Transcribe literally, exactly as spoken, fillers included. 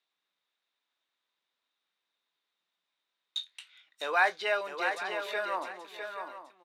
ẹ̀wà jẹ́ oúnjẹ tí mo fẹ́ràn